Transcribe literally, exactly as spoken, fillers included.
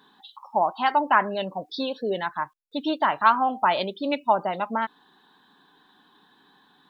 ขอแค่ต้องการเงินของพี่คืนนะคะที่พี่จ่ายค่าห้องไปอันนี้พี่ไม่พอใจมากๆ